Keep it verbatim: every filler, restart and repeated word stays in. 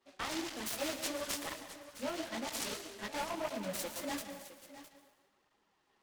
愛には成長した良い話、片思いの切な話。